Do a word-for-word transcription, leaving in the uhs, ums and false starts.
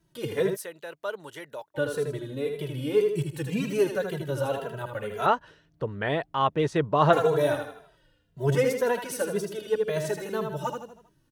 कि health centre पर मुझे डॉक्टर से मिलने के लिए इतनी देर तक इंतज़ार करना पड़ेगा तो मैं आपे से बाहर हो गया। मुझे इस तरह की सर्विस के लिए पैसे देना बहुत